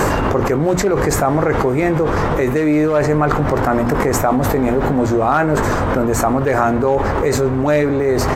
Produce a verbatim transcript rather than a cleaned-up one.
porque mucho de lo que estamos recogiendo es debido a ese mal comportamiento que estamos teniendo como ciudadanos, donde estamos dejando esos muebles,